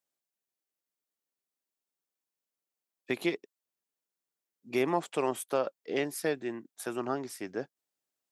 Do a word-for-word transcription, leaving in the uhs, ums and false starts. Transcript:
Peki Game of Thrones'ta en sevdiğin sezon hangisiydi?